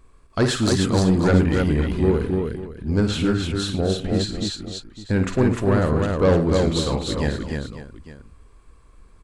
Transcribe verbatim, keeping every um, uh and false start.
Ice was the only remedy he employed, administered in small pieces, and in twenty-four hours Bell was himself again.